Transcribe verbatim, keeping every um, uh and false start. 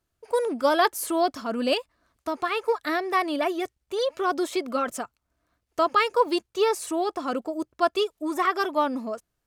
कुन गलत स्रोतहरूले तपाईँको आम्दानीलाई यति प्रदूषित गर्छ? तपाईँको वित्तीय स्रोतहरूको उत्पत्ति उजागर गर्नुहोस्।